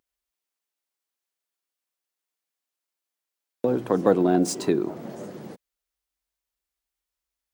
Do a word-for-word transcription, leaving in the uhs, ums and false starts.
Toward Borderlands two.